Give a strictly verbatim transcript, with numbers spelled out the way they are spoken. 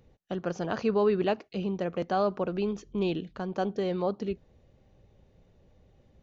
El personaje Bobby Black es interpretado por Vince Neil, cantante de Mötley Crüe.